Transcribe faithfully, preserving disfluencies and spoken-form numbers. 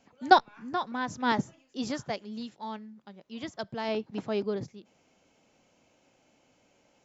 not not mask mask, it's just like leave on on your, you just apply before you go to sleep.